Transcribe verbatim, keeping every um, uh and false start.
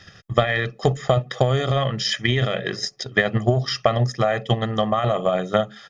Weil Kupfer teurer und schwerer ist, werden Hochspannungsleitungen normalerweise